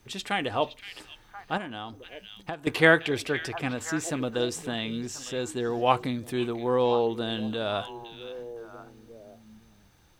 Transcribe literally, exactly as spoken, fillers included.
just trying to help, I don't know, have the characters start to kind of see some of those things as they're walking through the world and, uh,